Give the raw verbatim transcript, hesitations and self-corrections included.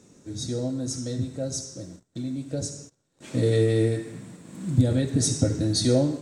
visiones médicas, bueno, clínicas, eh, diabetes, hipertensión,